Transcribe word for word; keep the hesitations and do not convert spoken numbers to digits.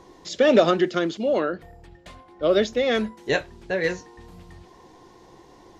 spend a hundred times more. Oh, there's Dan. Yep, there he is.